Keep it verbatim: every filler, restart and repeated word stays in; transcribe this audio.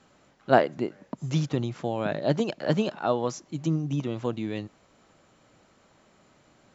like the D twenty four right I think I think I was eating D twenty four durian